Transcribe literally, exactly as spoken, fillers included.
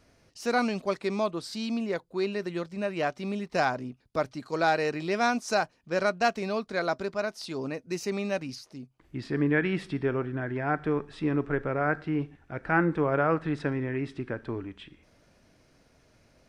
saranno in qualche modo simili a quelle degli ordinariati militari. Particolare rilevanza verrà data inoltre alla preparazione dei seminaristi. I seminaristi dell'ordinariato siano preparati accanto ad altri seminaristi cattolici.